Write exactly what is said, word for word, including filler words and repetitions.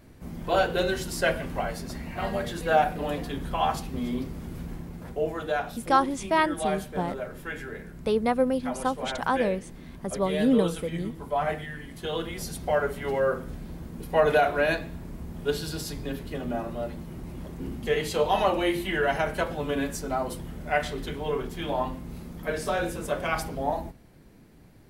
But then there's the second price, is how much is that going to cost me over that He's got his fancies, but they've never made him selfish to others, as well you know, Sydney. Those of you who provide your utilities as part of your, as part of that rent, this is a significant amount of money. Okay, so on my way here, I had a couple of minutes, and I was actually took a little bit too long. I decided, since I passed the mall,